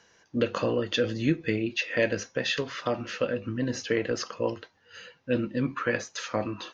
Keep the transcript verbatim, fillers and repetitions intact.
The College of DuPage had a special fund for administrators called an Imprest Fund.